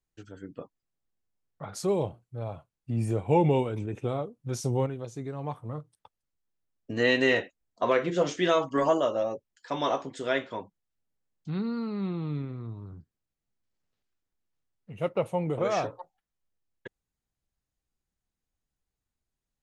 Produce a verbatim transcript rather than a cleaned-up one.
verfügbar. Ach so, ja. Diese Homo-Entwickler wissen wohl nicht, was sie genau machen, ne? Nee, nee. Aber da gibt es auch Spiele auf Brawlhalla, da kann man ab und zu reinkommen. Hm. Ich habe davon Habe ich schon. gehört.